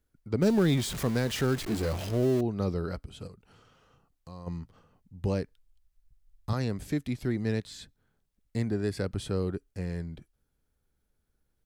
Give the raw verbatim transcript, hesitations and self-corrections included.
the memories from that church is a whole nother episode. Um, but I am fifty-three minutes into this episode, and